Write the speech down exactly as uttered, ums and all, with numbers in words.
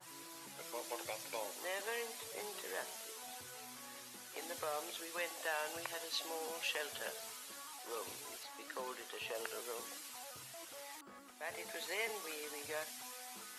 What, what about the bomb? Never in- interrupted. In the bombs we went down, we had a small shelter room. We called it a shelter room. But it was then we, we got